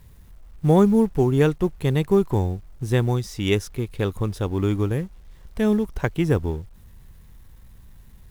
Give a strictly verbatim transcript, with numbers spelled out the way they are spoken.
মই মোৰ পৰিয়ালটোক কেনেকৈ কওঁ যে মই চি.এছ.কে. খেলখন চাবলৈ গ'লে তেওঁলোক থাকি যাব